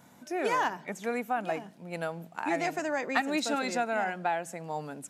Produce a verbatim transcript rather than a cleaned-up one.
too. Yeah. It's really fun. Yeah. Like, you know, You're I there mean, for the right reasons. And we show each other yeah. our embarrassing moments.